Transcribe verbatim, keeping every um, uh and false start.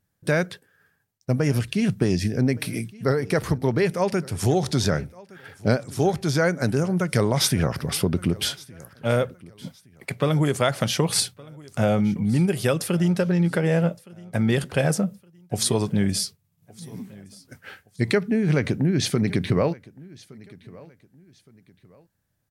tijd, dan ben je verkeerd bezig. En ik, ik, ik heb geprobeerd altijd voor te zijn. Eh, voor te zijn en daarom dat ik een lastigaard was voor de clubs. Uh, ik heb wel een goede vraag van Sjors. Uh, minder geld verdiend hebben in uw carrière en meer prijzen? Of zoals het nu is? Ik heb nu, gelijk het nu is, vind ik het geweldig.